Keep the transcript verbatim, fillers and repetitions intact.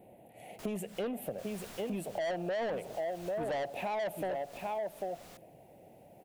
He's infinite. He's, infinite. He's all-knowing. He's all-knowing. He's all-powerful. He's all-powerful.